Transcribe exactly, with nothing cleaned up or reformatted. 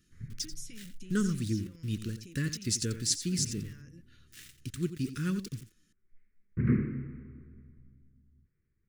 None of you need let that disturb his feasting. It would be out of